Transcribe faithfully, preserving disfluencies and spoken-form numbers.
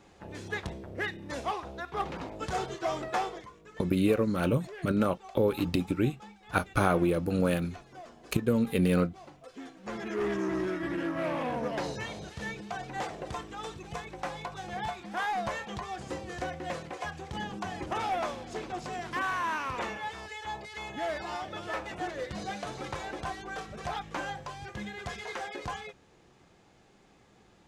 Obiyero malo manok o i degree apawi abungwen kidong ineno